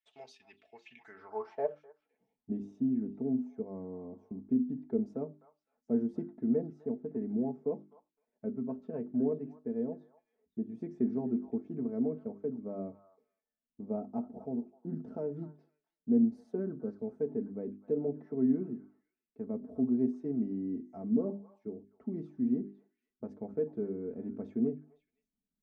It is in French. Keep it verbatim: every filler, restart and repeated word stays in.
Franchement, c'est des profils que je recherche, mais si je tombe sur un sur une pépite comme ça, bah, je sais que même si en fait elle est moins forte, elle peut partir avec moins d'expérience, mais tu sais que c'est le genre de profil vraiment qui en fait va va apprendre ultra vite, même seule, parce qu'en fait elle va être tellement curieuse qu'elle va progresser, mais à mort sur tous les sujets, parce qu'en fait, heu, elle est passionnée.